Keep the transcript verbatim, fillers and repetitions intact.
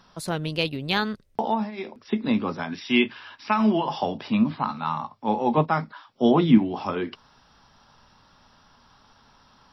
上面嘅原因。我喺悉尼嗰陣時生活好平凡啊，我我覺得我要去。